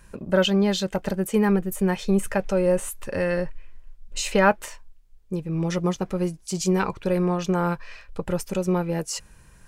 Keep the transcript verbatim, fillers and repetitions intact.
wrażenie, że ta tradycyjna medycyna chińska to jest y, świat, nie wiem, może można powiedzieć dziedzina, o której można po prostu rozmawiać